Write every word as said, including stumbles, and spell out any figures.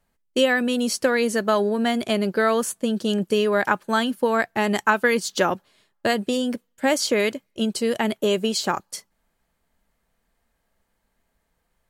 There are many stories about women and girls thinking they were applying for an average job, but being pressured into an heavy shot.